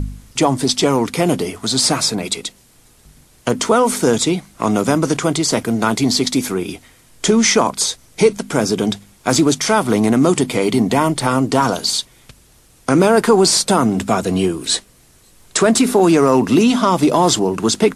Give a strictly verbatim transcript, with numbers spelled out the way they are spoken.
John Fitzgerald Kennedy was assassinated. At twelve thirty, on November the twenty-second, nineteen sixty-three, two shots hit the president as he was travelling in a motorcade in downtown Dallas. America was stunned by the news. twenty-four-year-old Lee Harvey Oswald was picked